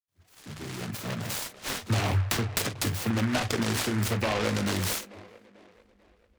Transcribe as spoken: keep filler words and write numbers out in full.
Now protected from the machinations of our enemies.